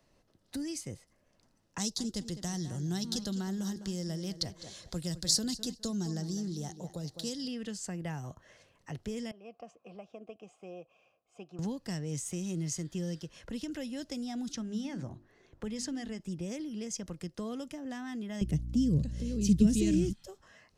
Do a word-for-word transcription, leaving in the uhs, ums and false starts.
Tú dices, hay que interpretarlos, no hay que tomarlos al pie de la letra, porque las personas que toman la Biblia o cualquier libro sagrado al pie de la letra es la gente que se, se equivoca a veces, en el sentido de que, por ejemplo, yo tenía mucho miedo, por eso me retiré de la iglesia, porque todo lo que hablaban era de castigo. castigo si tú haces esto,